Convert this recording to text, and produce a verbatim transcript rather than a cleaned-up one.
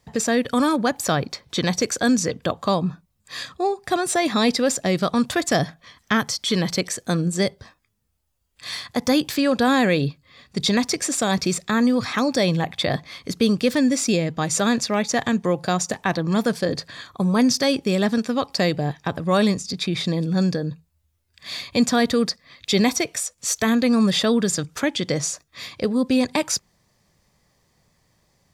episode on our website, genetics unzipped dot com. Or come and say hi to us over on Twitter, at genetics unzip. A date for your diary. The Genetics Society's annual Haldane Lecture is being given this year by science writer and broadcaster Adam Rutherford on Wednesday the eleventh of October at the Royal Institution in London. Entitled Genetics Standing on the Shoulders of Prejudice, it will be an exp-